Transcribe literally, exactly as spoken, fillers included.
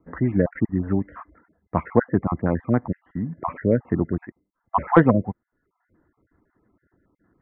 pris, je l'ai appris des autres. Parfois, c'est intéressant et concis, parfois, c'est l'opposé. Parfois, je rencontre